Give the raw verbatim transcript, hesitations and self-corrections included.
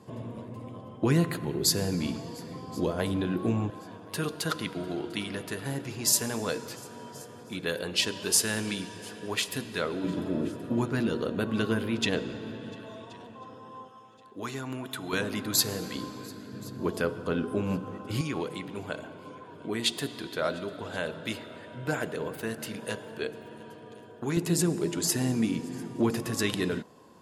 ويكبر سامي، وعين الأم ترتقبه طيلة هذه السنوات، إلى أن شد سامي واشتد عوده وبلغ مبلغ الرجال. ويموت والد سامي، وتبقى الأم هي وابنها، ويشتد تعلقها به بعد وفاة الأب. ويتزوج سامي وتتزين